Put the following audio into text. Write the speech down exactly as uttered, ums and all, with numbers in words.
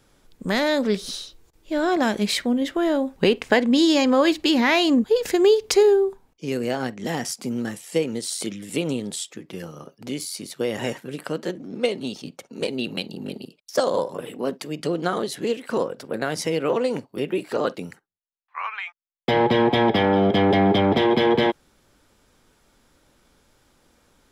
Marvellous. Yeah, I like this one as well. Wait for me, I'm always behind. Wait for me too. Here we are at last in my famous Sylvanian studio. This is where I have recorded many hits, many, many, many. So, what we do now is we record. When I say rolling, we're recording. Rolling.